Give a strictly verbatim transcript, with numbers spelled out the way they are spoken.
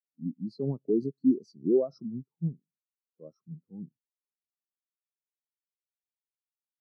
E isso é uma coisa que, assim, eu acho muito ruim. Eu acho muito ruim.